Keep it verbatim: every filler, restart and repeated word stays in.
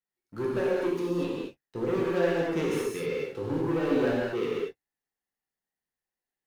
具体的にどれぐらいのペースでどのぐらいやって